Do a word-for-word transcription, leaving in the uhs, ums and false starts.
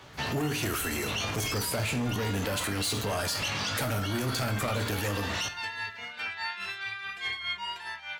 We're here for you with professional-grade industrial supplies. Count on real-time product availability.